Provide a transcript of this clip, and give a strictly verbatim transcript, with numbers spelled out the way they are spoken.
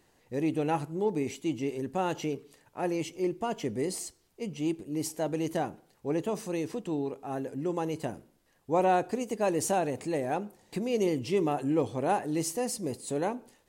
Irridu naħdmu biex tiġi il-paċi għaliex il-paċi biss iġġib l-istabilità u li toffri futur għall-umanità. Wara kritika li saret leha, kmieni l-ġimgħa l-oħra l-istess Metsola